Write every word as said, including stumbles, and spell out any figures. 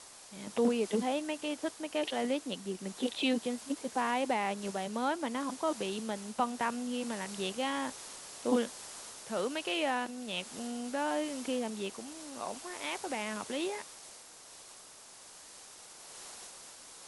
À, tôi thì tôi thấy mấy cái thích mấy cái playlist nhạc Việt mình chill chill trên Spotify ấy bà, nhiều bài mới mà nó không có bị mình phân tâm khi mà làm việc á. Tôi thử mấy cái ờ, nhạc đó khi làm việc cũng ổn á, áp á bà, hợp lý á.